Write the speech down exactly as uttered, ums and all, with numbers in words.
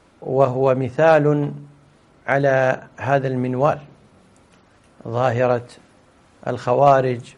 وهو مثال على هذا المنوال. ظاهرة الخوارج